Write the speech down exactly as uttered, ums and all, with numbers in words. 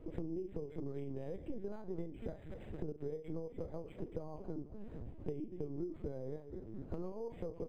some neutral submarine there. It gives an added interest to the bridge and also helps to darken the, the roof area. And also for